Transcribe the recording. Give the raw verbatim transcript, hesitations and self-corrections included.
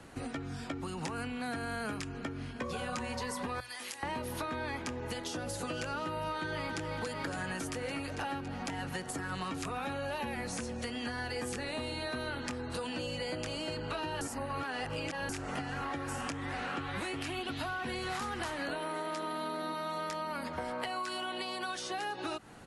We wanna, yeah, we just wanna have fun. The trunk's full of wine. We're gonna stay up, have the time of our lives. The night is young, don't need any bus or else. We came to party all night long, and we don't need no chaperone.